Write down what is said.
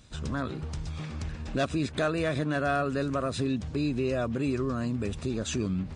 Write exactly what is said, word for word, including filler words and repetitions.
La Fiscalía General del Brasil pide abrir una investigación